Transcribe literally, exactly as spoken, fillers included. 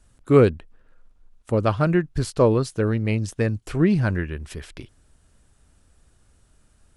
Good. For the hundred pistoles there remains then three hundred and fifty.